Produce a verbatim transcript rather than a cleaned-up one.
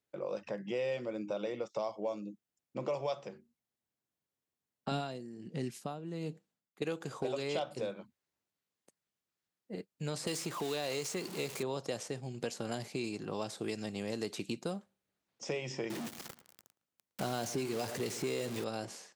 Me lo descargué, me lo instalé y lo estaba jugando. ¿Nunca lo jugaste? Ah, el, el Fable, creo que jugué... El, eh, no sé si jugué a ese, es que vos te haces un personaje y lo vas subiendo de nivel de chiquito. Sí, sí. Ah, sí, que vas creciendo y vas